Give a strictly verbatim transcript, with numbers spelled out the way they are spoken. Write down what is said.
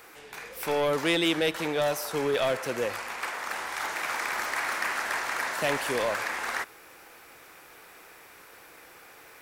for really making us who we are today. Thank you all.